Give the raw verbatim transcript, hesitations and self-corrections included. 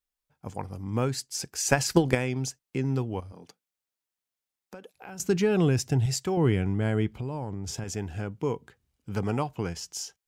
of one of the most successful games in the world. But as the journalist and historian Mary Polon says in her book, The Monopolists,